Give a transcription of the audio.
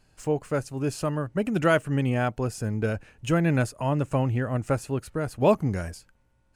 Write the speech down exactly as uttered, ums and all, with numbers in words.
Folk Festival this summer, making the drive from Minneapolis and uh, joining us on the phone here on Festival Express. Welcome, guys.